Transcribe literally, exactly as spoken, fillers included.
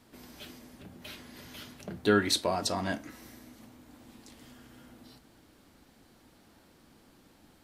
dirty spots on it.